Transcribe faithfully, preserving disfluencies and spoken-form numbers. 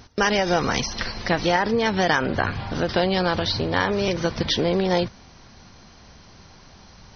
Maria Zamańska. Kawiarnia Weranda, wypełniona roślinami egzotycznymi.